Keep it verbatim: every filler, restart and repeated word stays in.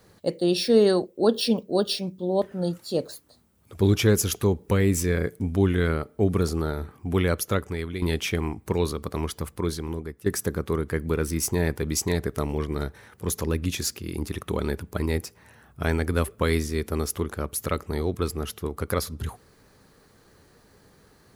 Это еще и очень-очень плотный текст. Получается, что поэзия более образное, более абстрактное явление, чем проза, потому что в прозе много текста, который как бы разъясняет, объясняет, и там можно просто логически, интеллектуально это понять. А иногда в поэзии это настолько абстрактно и образно, что как раз вот приходит.